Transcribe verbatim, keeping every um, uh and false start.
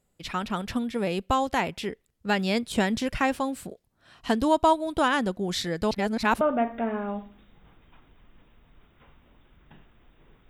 常常称之为包代制，晚年全知开封府。很多包公断案的故事都